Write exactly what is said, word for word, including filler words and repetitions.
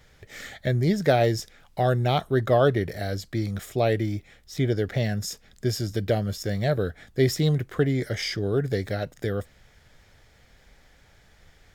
And these guys are not regarded as being flighty, seat of their pants, this is the dumbest thing ever. They seemed pretty assured. They got their